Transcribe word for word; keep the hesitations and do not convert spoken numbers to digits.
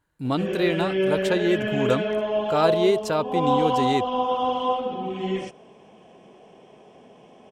ಮಂತ್ರೇಣ ರಕ್ಷಯೇದ್ಗೂಢಂ ಕಾರ್ಯೇ ಚಾಪಿ ನಿಯೋಜಯೇತ್।